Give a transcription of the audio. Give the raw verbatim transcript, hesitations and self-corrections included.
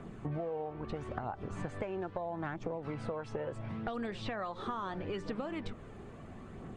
wool, which is uh, sustainable natural resources. Owner Cheryl Hahn is devoted to